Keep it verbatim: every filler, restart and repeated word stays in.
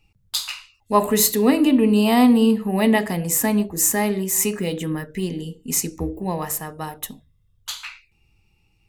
Wakristo wengi duniani huenda kanisani kusali siku ya Jumapili isipokuwa wa Sabato.